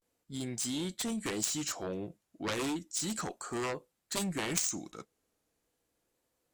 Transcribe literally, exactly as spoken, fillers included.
隐棘真缘吸虫为棘口科真缘属的